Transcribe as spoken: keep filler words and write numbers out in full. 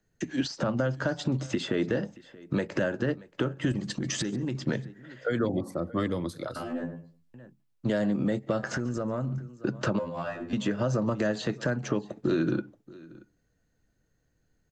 Standart kaç nit'ti şeyde? Mac'lerde dört yüz nit mi? üç yüz elli nit mi? Öyle olması lazım. Öyle olması lazım. Aynen. Yani Mac baktığın zaman e, tamam abi bir cihaz ama gerçekten çok e,